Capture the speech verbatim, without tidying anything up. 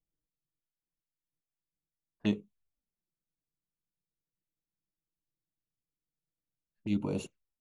Sí, sí, pues.